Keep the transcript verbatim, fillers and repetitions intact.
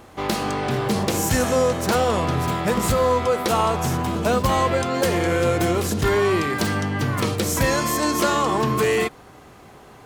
Civil tongues and sober thoughts have all been led astray. Senses on vacation.